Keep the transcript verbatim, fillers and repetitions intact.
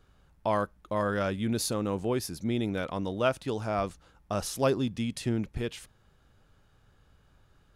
are, are uh, unisono voices, meaning that on the left you'll have a slightly detuned pitch